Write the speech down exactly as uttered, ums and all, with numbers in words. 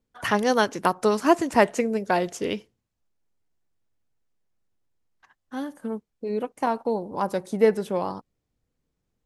당연하지. 나 또 사진 잘 찍는 거 알지? 아, 그럼 그렇게 하고, 맞아. 기대도 좋아.